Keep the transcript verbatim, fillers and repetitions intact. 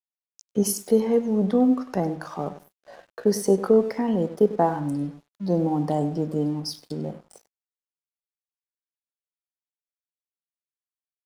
Espérez-vous donc, Pencroff, que ces coquins l'aient épargné demanda Gédéon Spilett.